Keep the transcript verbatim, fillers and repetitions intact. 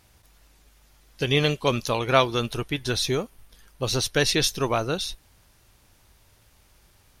Tenint en compte el grau d'antropització, les espècies trobades